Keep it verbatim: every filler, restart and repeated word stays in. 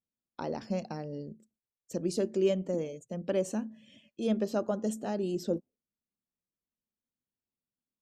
a la, al servicio al cliente de esta empresa y empezó a contestar y soltó.